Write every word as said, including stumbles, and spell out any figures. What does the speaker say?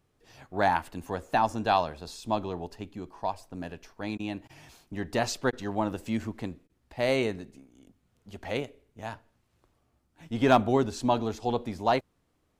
raft, and for a thousand dollars, a smuggler will take you across the Mediterranean. You're desperate. You're one of the few who can pay, and you pay it. Yeah. You get on board. The smugglers hold up these life